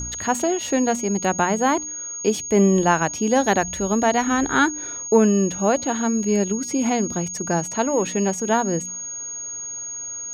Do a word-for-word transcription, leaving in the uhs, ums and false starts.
Kassel. Schön, dass ihr mit dabei seid. Ich bin Lara Thiele, Redakteurin bei der H N A und heute haben wir Lucy Hellenbrecht zu Gast. Hallo, schön, dass du da bist.